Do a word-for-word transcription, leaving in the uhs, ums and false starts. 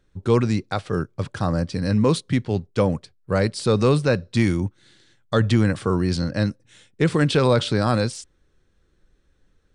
go to the effort of commenting, and most people don't, right? So those that do are doing it for a reason. And if we're intellectually honest,